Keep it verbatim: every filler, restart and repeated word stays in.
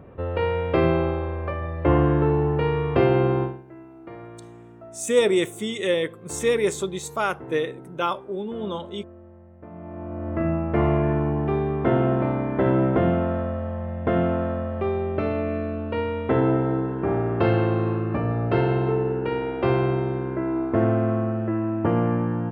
Serie, fi, eh, serie soddisfatte da un uno x